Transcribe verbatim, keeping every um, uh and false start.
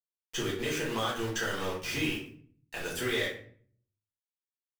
to ignition module terminal G and the three X.